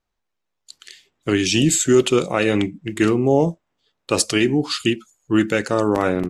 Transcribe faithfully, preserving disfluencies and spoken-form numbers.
Regie führte Ian Gilmore, das Drehbuch schrieb Rebecca Ryan.